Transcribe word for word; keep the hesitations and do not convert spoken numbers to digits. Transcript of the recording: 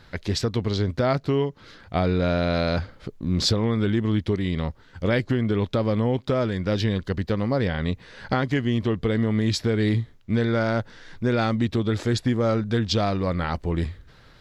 che è stato presentato al uh, Salone del Libro di Torino, Requiem dell'ottava nota, le indagini del capitano Mariani, ha anche vinto il premio Mystery nel, nell'ambito del Festival del Giallo a Napoli.